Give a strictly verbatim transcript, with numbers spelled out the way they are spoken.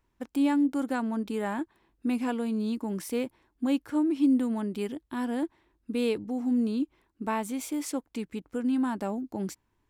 अटियां दुर्गा मन्दिरा मेघालयनि गंसे मैखोम हिन्दू मन्दिर आरो बे बुहुमनि बाजिसे शक्ति पीठफोरनि मादाव गंसे।